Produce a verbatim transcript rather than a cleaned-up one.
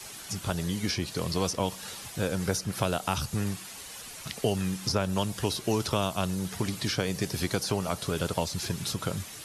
die Pandemiegeschichte und sowas auch äh, im besten Falle achten, um sein Nonplusultra an politischer Identifikation aktuell da draußen finden zu können.